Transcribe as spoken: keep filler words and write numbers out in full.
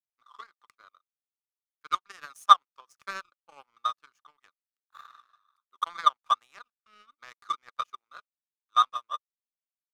sju på kvällen. För då blir det en samtalskväll om naturskogen. Då kommer vi ha en panel med kunniga personer, bland annat.